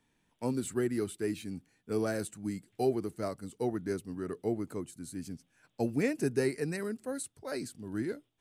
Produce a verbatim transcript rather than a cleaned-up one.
on this radio station the last week over the Falcons, over Desmond Ridder, over coach decisions. A win today, and they're in first place, Maria.